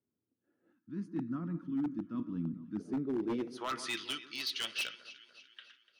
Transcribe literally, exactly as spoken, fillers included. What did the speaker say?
This did not include dedoubling the single lead Swansea Loop East junction.